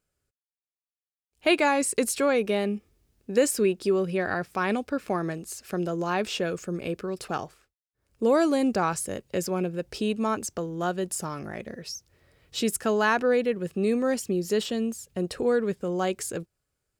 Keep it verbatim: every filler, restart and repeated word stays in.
Hey guys, it's Joy again. This week you will hear our final performance from the live show from April twelfth. Laura Lynn Dossett is one of the Piedmont's beloved songwriters. She's collaborated with numerous musicians and toured with the likes of